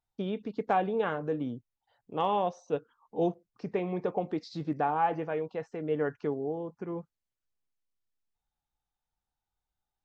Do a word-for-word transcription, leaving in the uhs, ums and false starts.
equipe que está alinhada ali. Nossa, ou que tem muita competitividade, vai um quer ser melhor do que o outro.